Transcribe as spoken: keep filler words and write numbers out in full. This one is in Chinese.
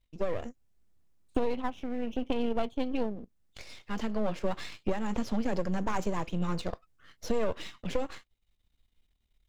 一个人，所以他是不是之前一直在迁就你？然后他跟我说，原来他从小就跟他爸一起打乒乓球，所以我说